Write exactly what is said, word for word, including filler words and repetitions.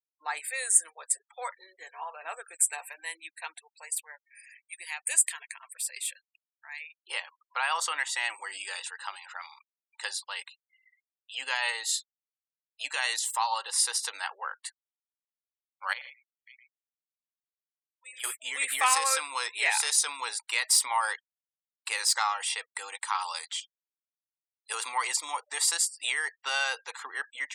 life is and what's important and all that other good stuff, and then you come to a place where you can have this kind of conversation, right? Yeah, but I also understand where you guys were coming from, because, like, you guys, you guys followed a system that worked, right? We, you, your we your followed, system was yeah. your system was get smart, get a scholarship, go to college. It was more. It's more. This is your the the career. Your